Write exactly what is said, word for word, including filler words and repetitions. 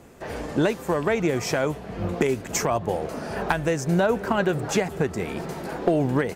Late for a radio show, big trouble. And there's no kind of jeopardy or risk.